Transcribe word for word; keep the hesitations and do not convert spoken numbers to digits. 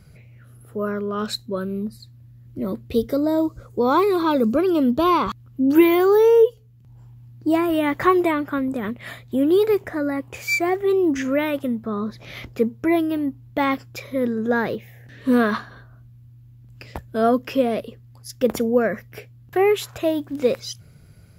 for our lost ones. No, Piccolo? Well, I know how to bring him back. Really? Yeah, yeah, calm down, calm down. You need to collect seven Dragon Balls to bring him back to life. Okay, let's get to work. First, take this.